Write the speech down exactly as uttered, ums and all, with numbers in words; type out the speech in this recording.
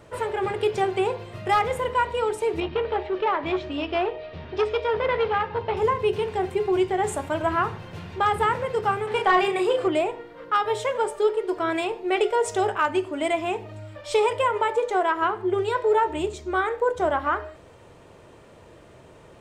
संक्रमण के चलते राज्य सरकार की ओर से वीकेंड कर्फ्यू के आदेश दिए गए, जिसके चलते रविवार को पहला वीकेंड कर्फ्यू पूरी तरह सफल रहा। बाजार में दुकानों के ताले नहीं खुले, आवश्यक वस्तुओं की दुकानें, मेडिकल स्टोर आदि खुले रहे। शहर के अंबाजी चौराहा, लुनियापुरा ब्रिज, मानपुर चौराहा,